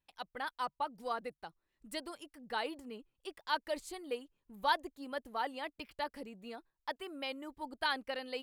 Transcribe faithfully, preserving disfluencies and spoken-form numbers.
ਆਪਣਾ ਆਪਾ ਗੁਆ ਦਿੱਤਾ ਜਦੋਂ ਇੱਕ ਗਾਈਡ ਨੇ ਇੱਕ ਆਕਰਸ਼ਣ ਲਈ ਵੱਧ ਕੀਮਤ ਵਾਲੀਆਂ ਟਿਕਟਾਂ ਖ਼ਰੀਦੀਆਂ ਅਤੇ ਮੈਨੂੰ ਭੁਗਤਾਨ ਕਰਨ ਲਈ